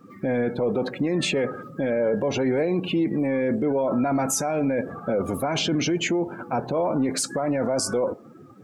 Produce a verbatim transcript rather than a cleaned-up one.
to dotknięcie Bożej ręki było namacalne w waszym życiu, a to niech skłania was do